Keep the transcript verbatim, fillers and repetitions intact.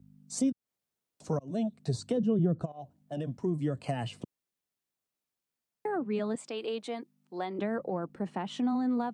See for a link to schedule your call and improve your cash flow. You're a real estate agent, lender, or professional in love